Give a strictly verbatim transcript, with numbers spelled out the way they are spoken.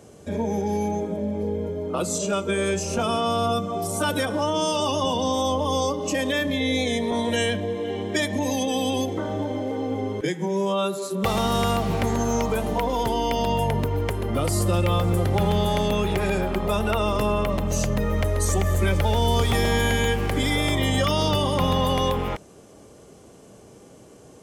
از شب شب صده ها که نمیمونه، بگو بگو از محبوبه ها نسترم های بنفش، سفره های